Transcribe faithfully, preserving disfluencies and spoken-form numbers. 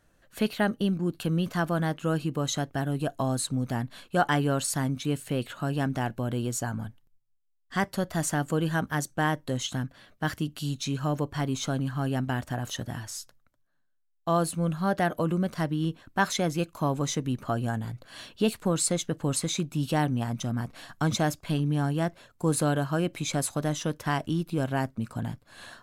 فکرم این بود که می تواند راهی باشد برای آزمودن یا عیارسنجی فکرهایم درباره زمان. حتی تصوری هم از بعد داشتم وقتی گیجی ها و پریشانی هایم برطرف شده است. آزمون ها در علوم طبیعی بخشی از یک کاوش بی پایانند. یک پرسش به پرسشی دیگر می انجامد. آنچه از پی می آید گزاره های پیش از خودش را تایید یا رد می کند.